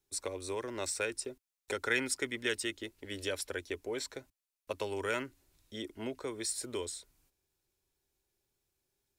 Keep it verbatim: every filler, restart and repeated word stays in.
выпуска обзора на сайте Кокрейновской библиотеки, введя в строке поиска Аталурен и муковисцидоз.